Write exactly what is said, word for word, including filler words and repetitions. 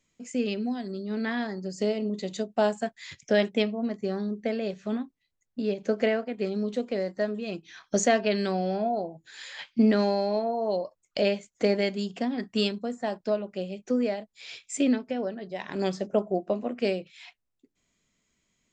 exhibimos al niño nada, entonces el muchacho pasa todo el tiempo metido en un teléfono y esto creo que tiene mucho que ver también. O sea que no, no, este, dedican el tiempo exacto a lo que es estudiar, sino que bueno, ya no se preocupan porque